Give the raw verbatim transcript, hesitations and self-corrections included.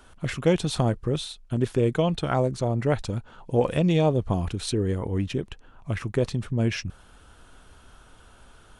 I shall go to Cyprus, and if they are gone to Alexandretta or any other part of Syria or Egypt, I shall get information.